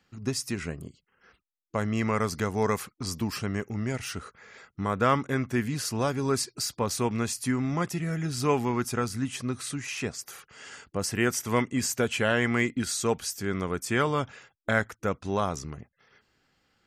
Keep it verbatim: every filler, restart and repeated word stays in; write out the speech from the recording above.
достижений. Помимо разговоров с душами умерших, мадам Энтеви славилась способностью материализовывать различных существ посредством источаемой из собственного тела эктоплазмы.